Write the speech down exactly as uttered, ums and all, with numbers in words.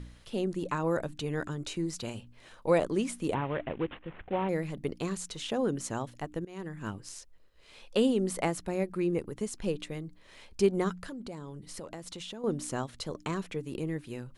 Came the hour of dinner on Tuesday, or at least the hour at which the squire had been asked to show himself at the manor house. Eames, as by agreement with his patron, did not come down so as to show himself till after the interview,